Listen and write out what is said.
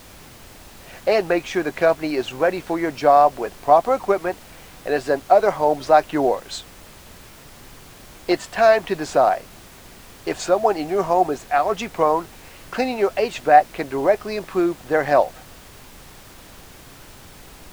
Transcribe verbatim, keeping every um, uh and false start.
And make sure the company is ready for your job with proper equipment and has done other homes like yours. It's time to decide. If someone in your home is allergy prone, cleaning your H V A C can directly improve their health.